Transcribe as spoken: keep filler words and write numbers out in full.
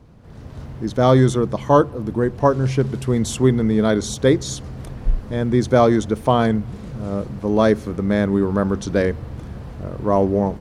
These values are at the heart of the great partnership between Sweden and the United States, and these values define uh, the life of the man we remember today, uh, Raoul Warrant.